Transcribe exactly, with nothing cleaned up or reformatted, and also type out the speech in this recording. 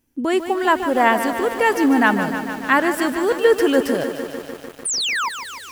बै कमलाफोरा जोबोद गाज्रि मोनामो आरो जोबोद लोथो लोथो।